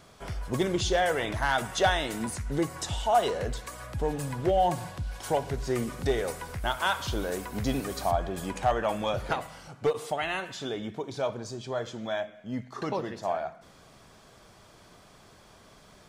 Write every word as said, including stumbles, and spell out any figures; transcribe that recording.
We're going to be sharing how James retired from one property deal. Now, actually, you didn't retire, did you? You carried on working. No. But financially, you put yourself in a situation where you could, could retire. retire.